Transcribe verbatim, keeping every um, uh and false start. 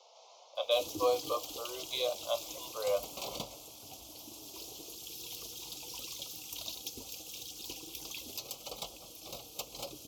and envoys of Perugia and Umbria.